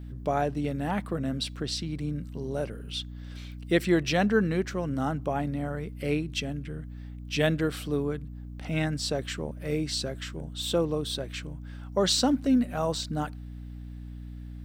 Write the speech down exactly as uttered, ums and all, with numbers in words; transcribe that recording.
by the acronym's preceding letters. If you're gender-neutral, non-binary, agender, gender fluid, pansexual, asexual, solosexual, or something else not